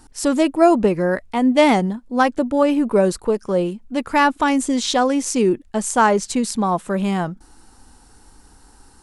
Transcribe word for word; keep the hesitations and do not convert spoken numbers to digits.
So they grow bigger, and then, like the boy who grows quickly, the crab finds his shelly suit a size too small for him.